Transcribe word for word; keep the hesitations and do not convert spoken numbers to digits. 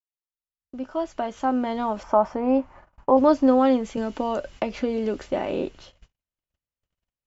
because by some manner of sorcery almost no one in Singapore actually looks their age